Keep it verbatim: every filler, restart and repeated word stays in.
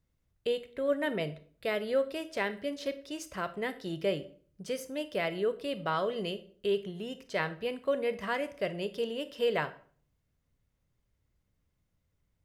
एक tournament, karaoke championship की स्थापना की गई, जिसमें कैरिओके बाउल ने एक लीग चैंपियन को निर्धारित करने के लिए खेला।